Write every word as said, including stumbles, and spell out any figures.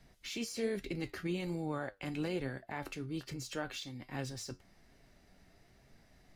She served in the Korean War and later after Reconstruction as a support.